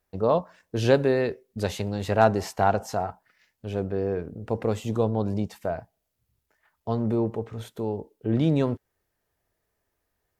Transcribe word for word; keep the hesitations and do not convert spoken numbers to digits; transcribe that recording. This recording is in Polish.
żeby zasięgnąć rady starca, żeby poprosić go o modlitwę. On był po prostu linią